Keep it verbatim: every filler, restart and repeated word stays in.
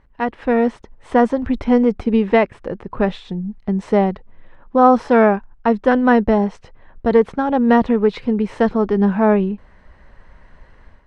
At first Sazen pretended to be vexed at the question, and said, "Well, sir, I've done my best, but it's not a matter which can be settled in a hurry."